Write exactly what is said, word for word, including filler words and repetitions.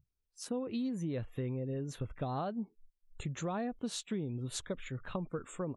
So easy a thing it is with God to dry up the streams of Scripture comfort from